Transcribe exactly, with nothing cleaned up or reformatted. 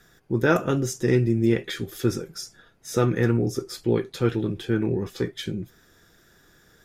Without understanding the actual physics, some animals exploit total internal reflection.